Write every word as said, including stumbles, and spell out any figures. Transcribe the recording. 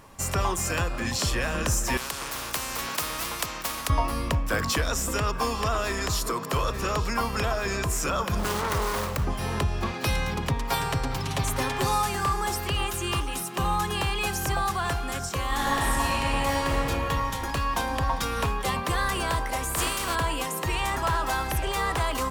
Остался без счастья. Так часто бывает, что кто-то влюбляется вновь. С тобою мы встретились, поняли все в одночасье. Такая красивая с первого взгляда любовь.